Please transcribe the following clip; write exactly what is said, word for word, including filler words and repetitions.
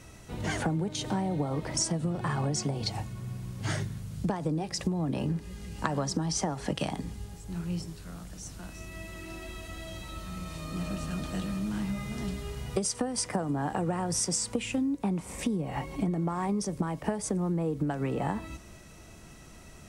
from which I awoke several hours later. By the next morning, I was myself again. There's no reason for all this fuss. I've never felt better in my whole life. This first coma aroused suspicion and fear in the minds of my personal maid, Maria,